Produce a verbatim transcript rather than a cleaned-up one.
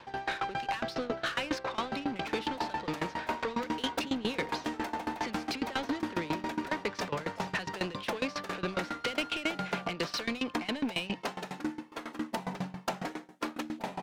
with the absolute highest quality nutritional supplements for over eighteen years. Since two thousand three, Perfect Sports has been the choice for the most dedicated and discerning M M A